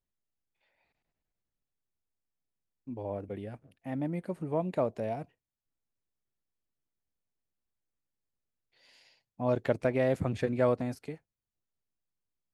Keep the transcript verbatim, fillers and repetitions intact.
बहुत बढ़िया। एमएमए का फुल फॉर्म क्या होता है यार? और करता क्या है, फंक्शन क्या होते हैं इसके?